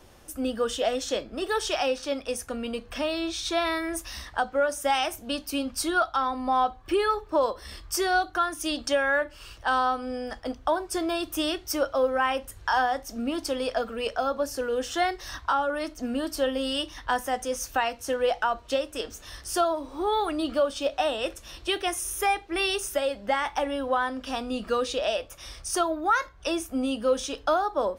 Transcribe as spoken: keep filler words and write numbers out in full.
Negotiation. Negotiation is communications, a process between two or more people to consider um, an alternative to arrive at mutually agreeable solution or reach mutually uh, satisfactory objectives. So who negotiates? You can safely say that everyone can negotiate. So what is negotiable?